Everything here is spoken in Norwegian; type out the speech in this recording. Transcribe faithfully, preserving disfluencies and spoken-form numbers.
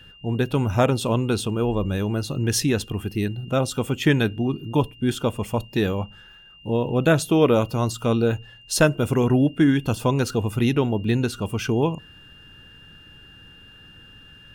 om dette om Herrens ande som er over meg, om en sånn Messias-profetien, der han skal forkynne et bo, godt budskap for fattige, og, og, og der står det at han skal sendt meg for å rope ut at fanget skal få fridom og blinde skal få se.